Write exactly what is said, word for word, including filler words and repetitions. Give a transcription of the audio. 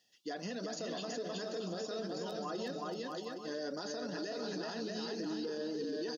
يعني هنا مثلا مثلا مثلا مثلا نوع معين معين مثلا هلاقي ان عندي اللي